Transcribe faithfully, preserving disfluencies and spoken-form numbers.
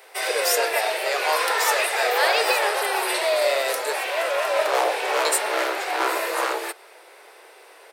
could have said that. They all could have said that. And it's